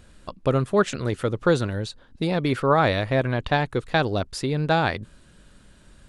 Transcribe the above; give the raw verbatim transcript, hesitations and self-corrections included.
But unfortunately for the prisoners, the Abbé Faria had an attack of catalepsy and died.